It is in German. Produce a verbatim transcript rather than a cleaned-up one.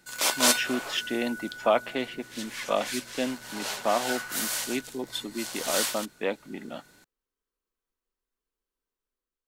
Denkmalschutz stehen die Pfarrkirche, fünf Pfarrhütten mit Pfarrhof und Friedhof sowie die Alban Bergvilla.